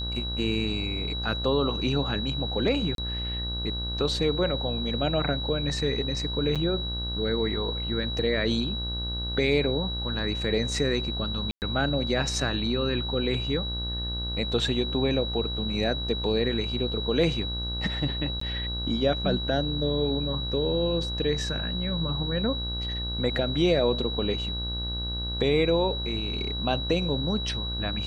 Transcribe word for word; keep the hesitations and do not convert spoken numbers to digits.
eh, a todos los hijos al mismo colegio. Entonces, bueno, como mi hermano arrancó en ese, en ese colegio, luego yo, yo entré ahí, pero con la diferencia de que cuando mi hermano ya salió del colegio, entonces yo tuve la oportunidad de poder elegir otro colegio. Y ya faltando unos dos, tres años más o menos, me cambié a otro colegio. Pero eh, mantengo mucho la amistad